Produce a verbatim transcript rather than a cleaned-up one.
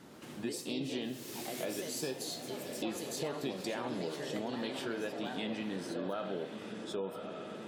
This engine, as it sits, is tilted downwards. You want to make sure that the engine is level. So if